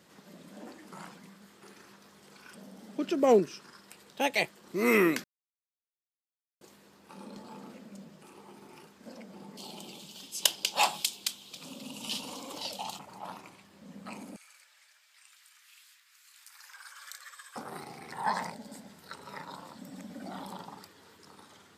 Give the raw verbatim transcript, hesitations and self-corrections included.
Goed zo, Bones. Trekken. Hmm.